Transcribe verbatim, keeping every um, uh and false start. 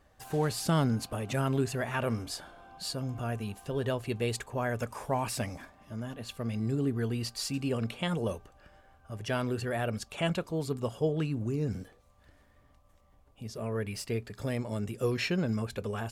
Four Sons by John Luther Adams, sung by the Philadelphia-based choir The Crossing, and that is from a newly released C D on Cantaloupe of John Luther Adams' Canticles of the Holy Wind. He's already staked a claim on the ocean and most of Alaska